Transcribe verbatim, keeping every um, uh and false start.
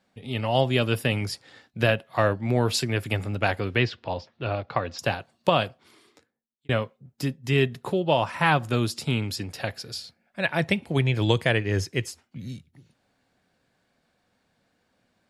you know, all the other things that are more significant than the back of the baseball uh, card stat. But, you know, did, did Cool Ball have those teams in Texas? And I think what we need to look at it is it's